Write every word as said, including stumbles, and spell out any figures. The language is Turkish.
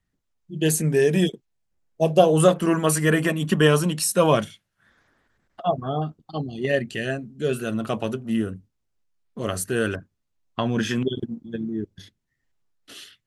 Bir besin değeri yok. Hatta uzak durulması gereken iki beyazın ikisi de var. Ama ama yerken gözlerini kapatıp yiyorsun. Orası da öyle. Hamur işinde öyle bir özelliği var.